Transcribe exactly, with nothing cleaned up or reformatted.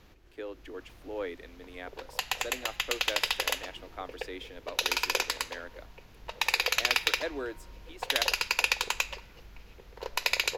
killed George Floyd in Minneapolis, setting off protests and a national conversation about racism in America. As for Edwards, he strapped...